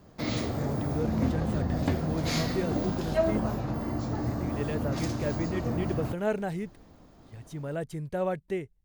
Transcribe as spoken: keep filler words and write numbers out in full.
Modular किचनसाठीची मोजमापे अचूक नसतील, दिलेल्या जागेत कॅबिनेट नीट बसणार नाहीत याची मला चिंता वाटते.